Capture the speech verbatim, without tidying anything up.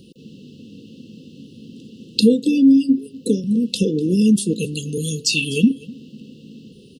土瓜灣港桃灣附近有冇幼稚園？